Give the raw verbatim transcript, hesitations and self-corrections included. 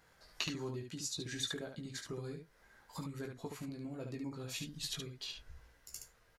qui ouvre des pistes jusque-là inexplorées, renouvelle profondément la démographie historique.